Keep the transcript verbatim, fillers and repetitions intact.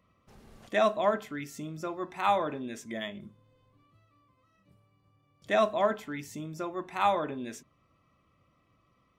Stealth archery seems overpowered in this game. Stealth archery seems overpowered in this